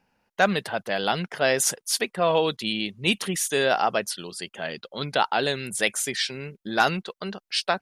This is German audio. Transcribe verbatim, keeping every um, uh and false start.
Damit hat der Landkreis Zwickau die niedrigste Arbeitslosigkeit unter allen sächsischen Land- und Stadtteilen.